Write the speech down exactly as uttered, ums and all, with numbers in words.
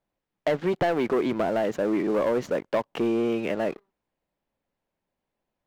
every time we go eat mala it's like we were always like talking and like